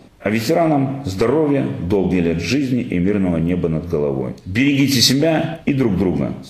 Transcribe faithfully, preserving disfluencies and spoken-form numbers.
А ветеранам здоровья, долгих лет жизни и мирного неба над головой. Берегите себя и друг друга.